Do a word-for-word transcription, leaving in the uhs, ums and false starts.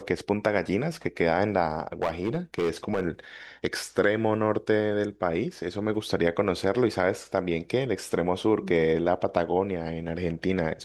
que es Punta Gallinas, que queda en la Guajira, que es como el extremo norte del país. Eso me gustaría conocerlo. Y sabes también que el extremo sur, que es la Patagonia en Argentina,